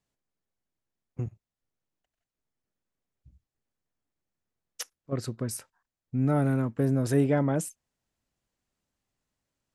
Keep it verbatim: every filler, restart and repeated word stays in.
Mm, por supuesto. No, no, no, pues no se diga más.